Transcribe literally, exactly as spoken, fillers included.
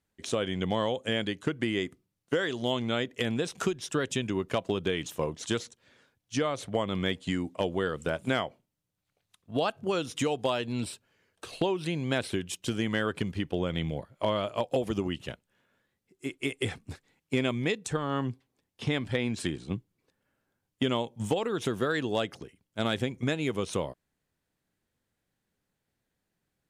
Exciting tomorrow, and it could be a very long night, and this could stretch into a couple of days, folks. Just, just want to make you aware of that. Now, what was Joe Biden's closing message to the American people anymore uh, over the weekend? It, it, in a midterm campaign season, you know, voters are very likely, and I think many of us are,